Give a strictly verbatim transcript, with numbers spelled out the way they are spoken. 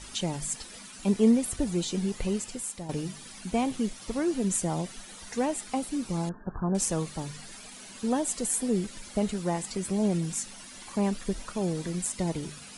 chest, and in this position he paced his study. Then he threw himself, dressed as he was, upon a sofa, less to sleep than to rest his limbs, cramped with cold and study.